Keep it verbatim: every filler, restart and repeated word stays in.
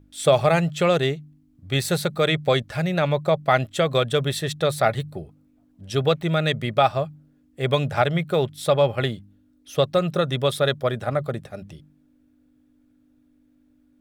ସହରାଞ୍ଚଳରେ, ବିଶେଷକରି ପୈଥାନୀ ନାମକ ପାଞ୍ଚ ଗଜବିଶିଷ୍ଟ ଶାଢ଼ୀକୁ ଯୁବତୀମାନେ ବିବାହ ଏବଂ ଧାର୍ମିକ ଉତ୍ସବ ଭଳି ସ୍ୱତନ୍ତ୍ର ଦିବସରେ ପରିଧାନ କରିଥାନ୍ତି ।